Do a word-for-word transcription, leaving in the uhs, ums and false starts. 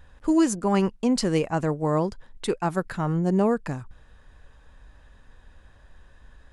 who is going into the other world to overcome the Norka.